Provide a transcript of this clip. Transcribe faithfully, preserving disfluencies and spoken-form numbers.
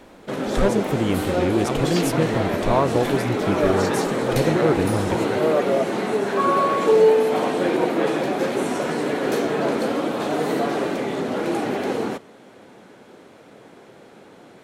Present for the interview is Kevin Smith on guitar, vocals, and keyboards, Kevin Urban on guitar.